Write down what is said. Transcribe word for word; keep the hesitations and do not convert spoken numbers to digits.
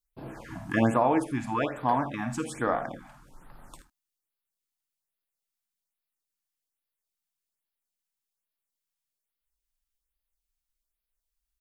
And as always, please like, comment, and subscribe.